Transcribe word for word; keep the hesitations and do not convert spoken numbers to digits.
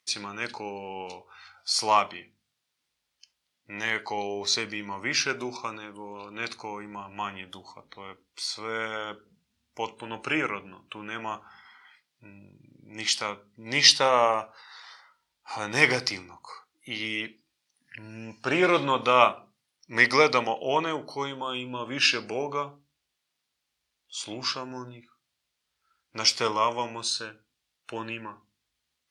neko slabiji. Neko u sebi ima više duha, nego netko ima manje duha. To je sve potpuno prirodno. Tu nema ništa, ništa negativnog. I prirodno da mi gledamo one u kojima ima više Boga, slušamo njih, naštelavamo se po njima,